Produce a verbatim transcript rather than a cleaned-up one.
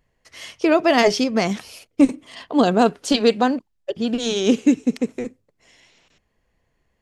คิดว่าเป็นอาชีพไหมเหมือนแบบชีวิตบ้านปลายที่ดี